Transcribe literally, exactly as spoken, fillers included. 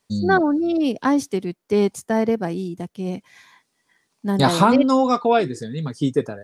素うん。直に愛してるって伝えればいいだけなんいや、だよね。反応が怖いですよね、今聞いてたら。